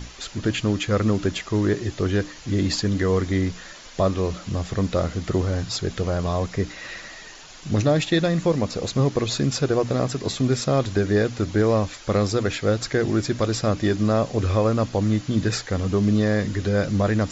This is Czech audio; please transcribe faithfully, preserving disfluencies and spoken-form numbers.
Skutečnou černou tečkou je i to, že její syn Georgij padl na frontách druhé světové války. Možná ještě jedna informace. osmého prosince devatenáct set osmdesát devět byla v Praze ve Švédské ulici padesát jedna odhalena pamětní deska na domě, kde Marina